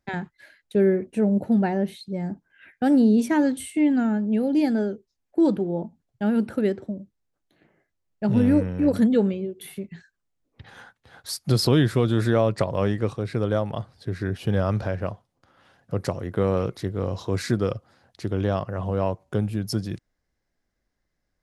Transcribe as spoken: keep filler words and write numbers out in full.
啊，就是这种空白的时间。然后你一下子去呢，你又练的过多，然后又特别痛，然后又又嗯，很久没有去。那所以说就是要找到一个合适的量嘛，就是训练安排上要找一个这个合适的这个量，然后要根据自己